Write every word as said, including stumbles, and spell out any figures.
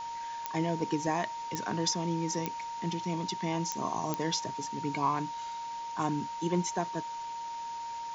I know the Gazette is under Sony Music Entertainment Japan, so all of their stuff is going to be gone. Um, even stuff that